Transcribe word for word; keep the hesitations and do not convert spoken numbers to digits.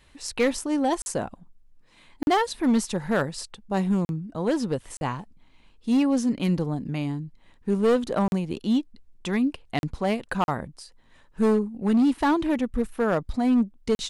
scarcely less so. And as for Mister Hurst, by whom Elizabeth sat, he was an indolent man, who lived only to eat, drink, and play at cards, who, when he found her to prefer a plain dish